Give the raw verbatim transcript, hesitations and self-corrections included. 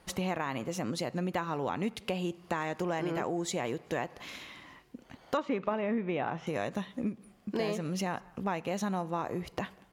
herää niitä semmoisia, että no mitä haluaa nyt kehittää ja tulee mm. niitä uusia juttuja. Että tosi paljon hyviä asioita. Niin. Semmoisia vaikea sanoa vaan yhtä.